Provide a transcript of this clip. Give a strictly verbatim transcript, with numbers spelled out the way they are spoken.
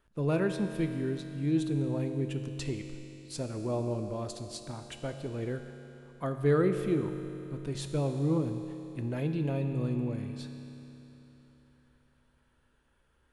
The letters and figures used in the language of the tape, said a well-known Boston stock speculator, are very few, but they spell ruin in ninety-nine million ways.